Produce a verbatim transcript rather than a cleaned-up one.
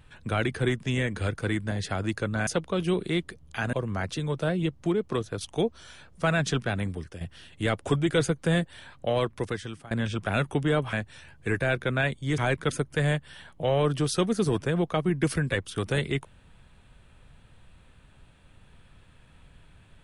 गाड़ी खरीदनी है, घर खरीदना है, शादी करना है, सबका जो एक और मैचिंग होता है, ये पूरे प्रोसेस को फाइनेंशियल प्लानिंग बोलते हैं। ये आप खुद भी कर सकते हैं और प्रोफेशनल फाइनेंशियल प्लानर को भी आप हैं रिटायर करना है ये हायर कर सकते हैं। और जो सर्विसेज होते हैं वो काफी डिफरेंट टाइप्स के होते हैं। एक